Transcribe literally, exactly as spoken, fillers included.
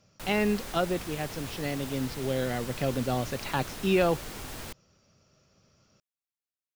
end of it, we had some shenanigans where uh, Raquel Gonzalez attacks Io.